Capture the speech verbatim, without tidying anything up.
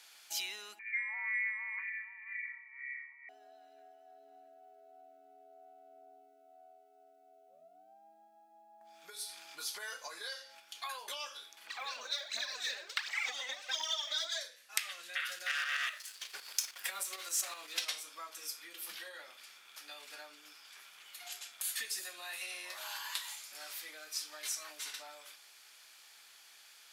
You Miss Miss Barrett, are you there? Oh, Gardner. Oh, yeah, yeah, yeah. What's going on, baby? Oh, nothing. Uh, the concept of the song, you know, is about this beautiful girl, you know, that I'm pictured in my head, and I figured I'd just write songs about.